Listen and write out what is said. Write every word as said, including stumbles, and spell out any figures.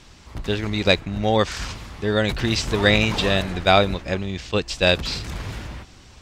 there's gonna be like more. F they're gonna increase the range and the volume of enemy footsteps.